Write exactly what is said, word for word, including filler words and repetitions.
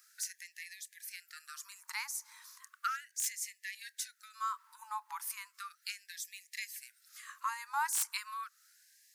setenta y dos por ciento en dos mil tres al sesenta y ocho coma uno por ciento en dos mil trece. Además, hemos